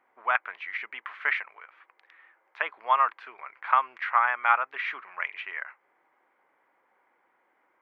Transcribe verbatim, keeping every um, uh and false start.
weapons you should be proficient with. Take one or two and come try 'em out at the shooting range here.